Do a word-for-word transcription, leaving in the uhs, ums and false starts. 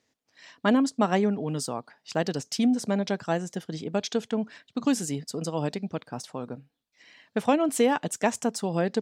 Mein Name ist Marion Ohnesorg. Ich leite das Team des Managerkreises der Friedrich-Ebert-Stiftung. Ich begrüße Sie zu unserer heutigen Podcast-Folge. Wir freuen uns sehr, als Gast dazu heute